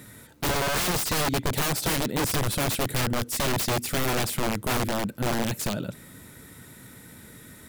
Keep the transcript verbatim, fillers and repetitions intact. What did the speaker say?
Alliance take it and cast target instant or sorcery card with C M C three or less from your graveyard and then exile it.